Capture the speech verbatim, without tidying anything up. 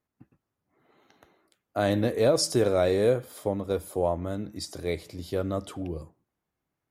Eine erste Reihe von Reformen ist rechtlicher Natur.